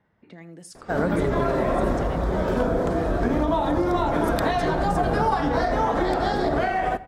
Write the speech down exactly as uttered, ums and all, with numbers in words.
During this